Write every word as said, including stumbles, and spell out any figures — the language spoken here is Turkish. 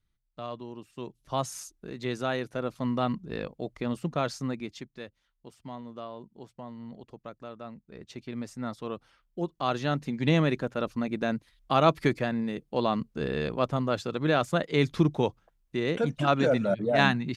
daha doğrusu Fas, e, Cezayir tarafından e, okyanusun karşısına geçip de Osmanlı dağ, Osmanlı'nın o topraklardan e, çekilmesinden sonra o Arjantin, Güney Amerika tarafına giden Arap kökenli olan e, vatandaşlara bile aslında El Turco diye Tabii hitap ediliyor. Yani. yani